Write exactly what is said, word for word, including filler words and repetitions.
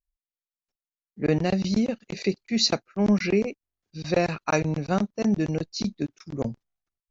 Le navire effectue sa plongée vers à une vingtaine de nautiques de Toulon.